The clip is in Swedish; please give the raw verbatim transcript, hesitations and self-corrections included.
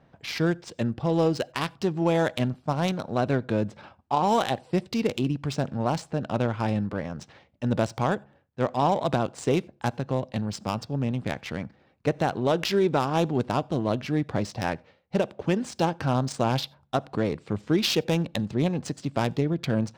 shirts and polos, activewear, and fine leather goods, all at fifty to eighty percent less than other high-end brands. And the best part? They're all about safe, ethical, and responsible manufacturing. Get that luxury vibe without the luxury price tag. Hit up quince.com slash upgrade for free shipping and three sixty-five day returns